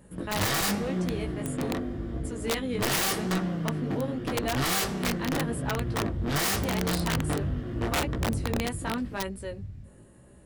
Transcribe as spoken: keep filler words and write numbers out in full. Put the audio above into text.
Multi F S I, zur Serienliste, offen Ohrenkehler, ein anderes Auto, habt ihr eine Chance, folgt uns für mehr Soundwahnsinn.